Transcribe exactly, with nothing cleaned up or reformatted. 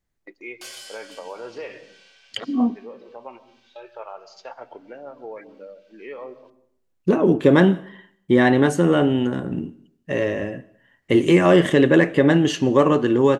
كانت ايه راكبه ولا زالت. بس آه. دلوقتي طبعا السيطر على الساحه كلها هو الاي اي طبعا. لا وكمان يعني مثلا ال إيه آي خلي بالك كمان مش مجرد اللي هو